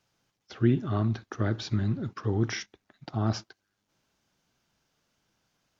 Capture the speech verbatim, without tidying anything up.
Three armed tribesmen approached and asked,